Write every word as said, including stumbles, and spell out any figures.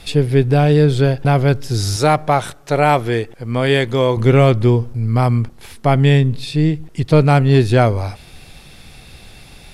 się wydaje, że nawet zapach trawy mojego ogrodu mam w pamięci i to na mnie działa.